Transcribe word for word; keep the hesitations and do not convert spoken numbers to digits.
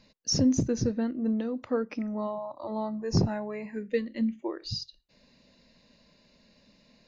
Since this event, the no parking law along this highway have been enforced.